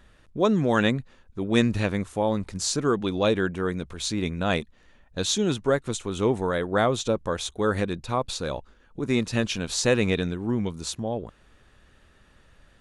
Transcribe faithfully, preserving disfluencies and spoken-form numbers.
One morning, the wind having fallen considerably lighter during the preceding night, as soon as breakfast was over I roused up our square-headed topsail, with the intention of setting it in the room of the small one.